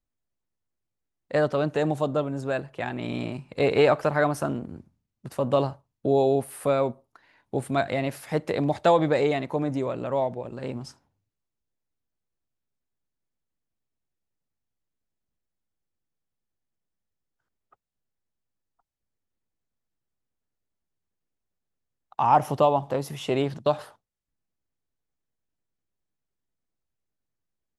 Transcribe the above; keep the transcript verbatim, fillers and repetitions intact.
ايه ده؟ طب انت ايه مفضل بالنسبه لك يعني؟ ايه ايه اكتر حاجه مثلا بتفضلها؟ و- وفي وفي ما- يعني في حته المحتوى بيبقى ايه؟ يعني كوميدي ولا رعب ولا ايه مثلا؟ عارفه طبعا، بتاع يوسف الشريف ده تحفه.